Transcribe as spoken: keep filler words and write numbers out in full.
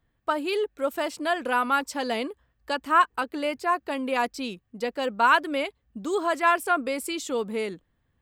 पहिल professional drama छलनि कथा अकलेचा कंड्याची जकर बादमे दू हजार सँ बेसी शो भेल।